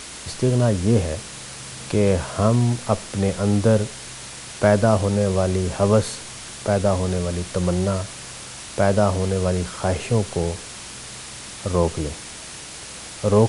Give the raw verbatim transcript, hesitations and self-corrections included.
इस्तिग़ना ये है कि हम अपने अंदर पैदा होने वाली हवस, पैदा होने वाली तमन्ना, पैदा होने वाली ख्वाहिशों को रोक लें। रोक